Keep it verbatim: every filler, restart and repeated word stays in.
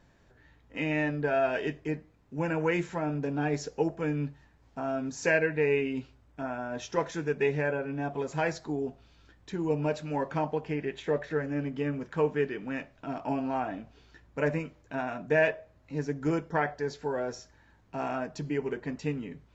and uh, it, it went away from the nice open um, Saturday uh, structure that they had at Annapolis High School to a much more complicated structure, and then again with COVID it went uh, online. But I think uh, that is a good practice for us uh, to be able to continue.